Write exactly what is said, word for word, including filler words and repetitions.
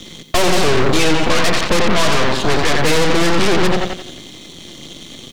Also, even for export models with availability of